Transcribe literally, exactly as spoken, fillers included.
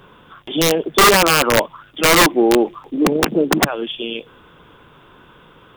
အရင်အစိုးရကတော့ကျွန်တော်တို့ကိုလူမှုဖွဲ့စည်းထားလို့ရှိရင်